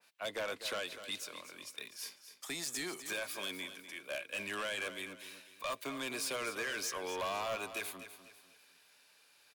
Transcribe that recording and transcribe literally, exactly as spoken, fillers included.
I gotta try your pizza one of these days. Please do. Definitely need to do that. And you're right. I mean, up in Minnesota, there's a lot of different